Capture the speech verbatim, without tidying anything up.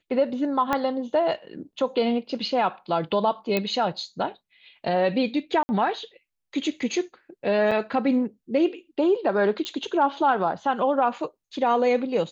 Bir de bizim mahallemizde çok yenilikçi bir şey yaptılar. Dolap diye bir şey açtılar. Ee, bir dükkan var. Küçük küçük e, kabin değil, değil de böyle küçük küçük raflar var. Sen o rafı kiralayabiliyorsun.